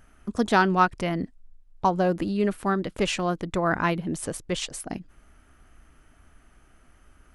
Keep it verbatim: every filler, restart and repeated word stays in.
Uncle John walked in, although the uniformed official at the door eyed him suspiciously.